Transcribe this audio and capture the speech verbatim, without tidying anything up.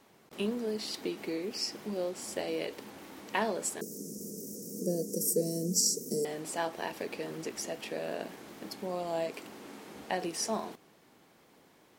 English speakers will say it Alison. But the French and South Africans, et cetera, it's more like Alison.